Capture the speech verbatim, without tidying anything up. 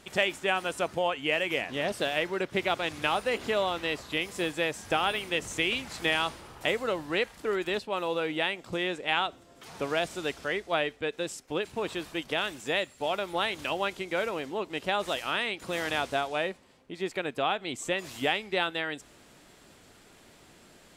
He takes down the support yet again. Yeah, so able to pick up another kill on this Jinx as they're starting the siege now. Able to rip through this one, although Yang clears out the rest of the creep wave, but the split push has begun. Zed, bottom lane, no one can go to him. Look, Mikhail's like, I ain't clearing out that wave. He's just going to dive me. Sends Yang down there and